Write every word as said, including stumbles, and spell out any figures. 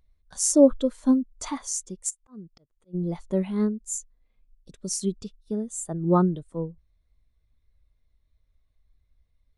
A sort of fantastic stunted thing left her hands. It was ridiculous and wonderful.